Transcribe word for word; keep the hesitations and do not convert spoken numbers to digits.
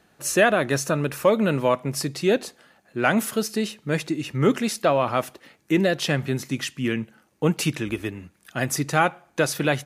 Cerda gestern mit folgenden Worten zitiert: Langfristig möchte ich möglichst dauerhaft in der Champions League spielen und Titel gewinnen. Ein Zitat, das vielleicht